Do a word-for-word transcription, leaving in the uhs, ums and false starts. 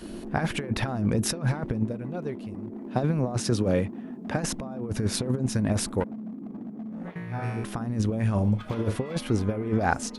After a time, it so happened that another king, having lost his way, passed by with his servants and escort. He would find his way home, for the forest was very vast.